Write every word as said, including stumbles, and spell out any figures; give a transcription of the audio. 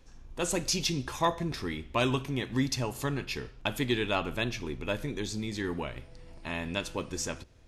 That's like teaching carpentry by looking at retail furniture. I figured it out eventually, but I think there's an easier way, and that's what this episode